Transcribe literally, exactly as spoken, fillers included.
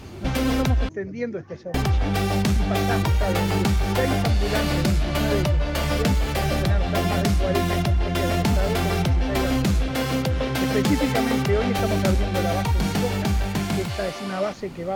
Nosotros estamos atendiendo este servicio y pasamos a dieciséis ambulantes veintinueve de tener más de cuarenta historias de Estado con dieciséis. Específicamente hoy estamos abriendo la base de Boca. Esta es una base que va